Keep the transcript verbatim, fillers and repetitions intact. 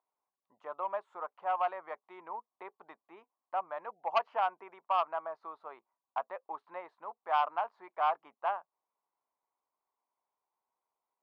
ਜਦੋਂ ਮੈਂ ਸੁਰੱਖਿਆ ਵਾਲੇ ਵਿਅਕਤੀ ਨੂੰ ਟਿਪ ਦਿੱਤੀ ਤਾਂ ਮੈਨੂੰ ਬਹੁਤ ਸ਼ਾਂਤੀ ਦੀ ਭਾਵਨਾ ਮਹਿਸੂਸ ਹੋਈ ਅਤੇ ਉਸਨੇ ਇਸ ਨੂੰ ਪਿਆਰ ਨਾਲ ਸਵੀਕਾਰ ਕੀਤਾ।